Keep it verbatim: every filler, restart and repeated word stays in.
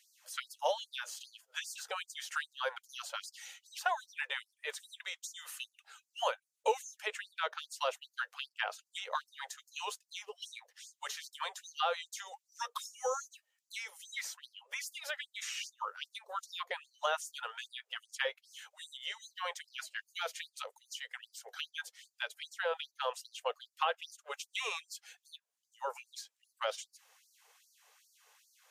So it's all of that stuff. This is going to streamline the process. Here's how we're going to do it. It's going to be twofold. One, over patreon.com slash podcast, we are going to post a link which is going to allow you to record a voicemail. These things are going to be short. I think we're talking less than a minute, give or take, where you are going to ask your questions. Of course, you can make some comments. That's patreon.com slash podcast, which means your voice, your questions.